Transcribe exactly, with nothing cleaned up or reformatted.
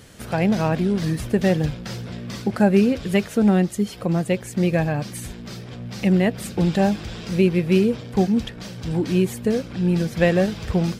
Freien Radio Wüste Welle, U K W sechsundneunzig Komma sechs Megahertz. Im Netz unter w w w punkt wueste Bindestrich welle punkt